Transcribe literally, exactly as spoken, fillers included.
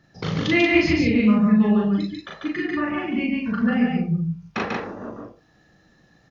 Nee, nee, zit hier iemand met bollen. Je kunt maar één ding tegelijk doen.